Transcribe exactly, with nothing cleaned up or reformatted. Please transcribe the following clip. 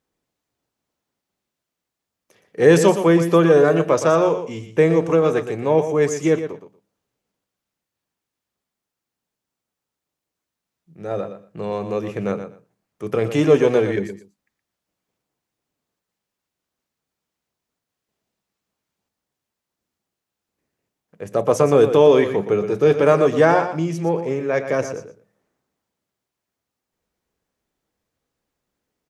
Eso fue historia del año pasado y tengo pruebas de que no fue cierto. Nada, no, no dije nada. Tú tranquilo, yo nervioso. Está pasando de todo, hijo, pero te estoy esperando ya mismo en la casa.